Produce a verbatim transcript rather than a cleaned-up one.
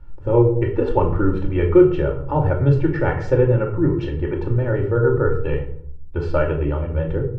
Though, if this one proves to be a good gem, I'll have Mister Track set it in a brooch and give it to Mary for her birthday, decided the young inventor.